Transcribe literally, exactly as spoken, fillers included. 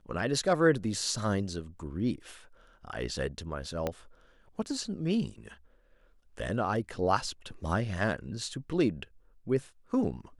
When I discovered these signs of grief, I said to myself, what does it mean? Then I clasped my hands to plead. With whom?